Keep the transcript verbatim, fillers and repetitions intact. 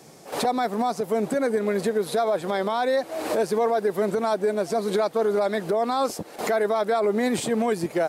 Cea mai frumoasă fântână din municipiul Suceava și mai mare este vorba de fântâna din sensul giratoriu de la McDonald's, care va avea lumini și muzică.